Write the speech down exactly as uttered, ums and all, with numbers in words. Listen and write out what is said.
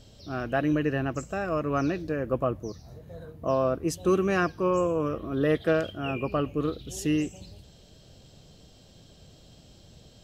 दारिंगबाड़ी रहना पड़ता है और वन नाइट गोपालपुर। और इस टूर में आपको लेक गोपालपुर सी